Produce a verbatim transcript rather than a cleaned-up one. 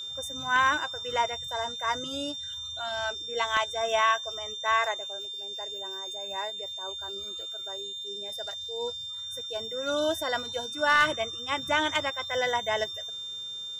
Ke semua, apabila ada kesalahan kami, uh, bilang aja ya, komentar, ada kolom komentar bilang aja ya, biar tahu kami untuk perbaikinya sobatku. Sekian dulu, salam juah-juah, dan ingat jangan ada kata lelah dalam